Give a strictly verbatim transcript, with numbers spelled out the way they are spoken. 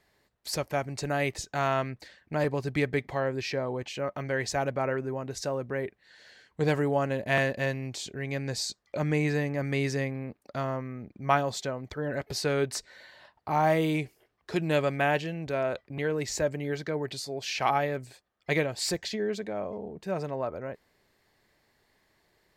stuff happened tonight. Um, I'm not able to be a big part of the show, which I'm very sad about. I really wanted to celebrate with everyone and, and, and ring in this amazing, amazing um, milestone, three hundred episodes. I couldn't have imagined uh, nearly seven years ago. We're just a little shy of, I don't know, six years ago, two thousand eleven, right?